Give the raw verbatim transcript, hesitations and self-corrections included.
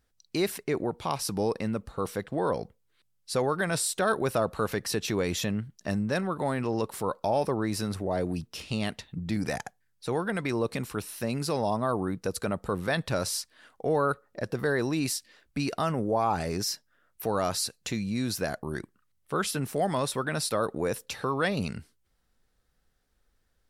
if it were possible in the perfect world. So we're going to start with our perfect situation, and then we're going to look for all the reasons why we can't do that. So we're going to be looking for things along our route that's going to prevent us, or at the very least, be unwise for us to use that route. First and foremost, we're going to start with terrain.